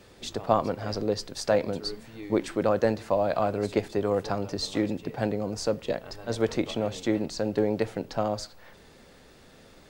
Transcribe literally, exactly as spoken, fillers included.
Each department has a list of statements which would identify either a gifted or a talented student depending on the subject. As we're teaching our students and doing different tasks,